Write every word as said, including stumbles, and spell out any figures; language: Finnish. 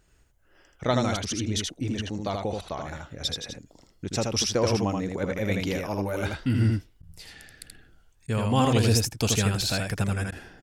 rangaistus ihmis, ihmiskuntaa kohtaan, ja, ja se, se, se nyt sattuisi sitten osumaan niin kuin Evenkien alueelle. Mm-hmm. Joo, mahdollisesti tosiaan tässä ehkä tämmöinen